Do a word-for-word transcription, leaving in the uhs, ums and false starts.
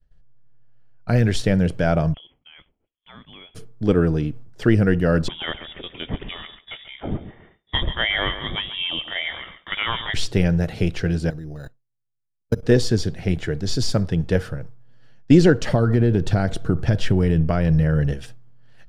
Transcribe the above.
I understand there's bad on literally three hundred yards. I understand that hatred is everywhere. But this isn't hatred. This is something different. These are targeted attacks perpetuated by a narrative.